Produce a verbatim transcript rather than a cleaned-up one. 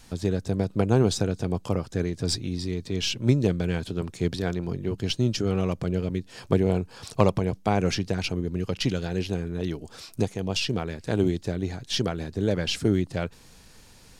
az életemet, mert nagyon szeretem a karakterét, az ízét, és mindenben el tudom képzelni mondjuk, és nincs olyan alapanyag, amit, vagy olyan alapanyag párosítás, amiben mondjuk a csillagán is nem lenne jó. Nekem az simán lehet előétel, simán lehet leves, főétel,